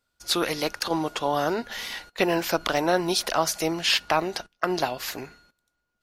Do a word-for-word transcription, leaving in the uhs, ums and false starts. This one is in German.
zu Elektromotoren können Verbrenner nicht aus dem Stand anlaufen.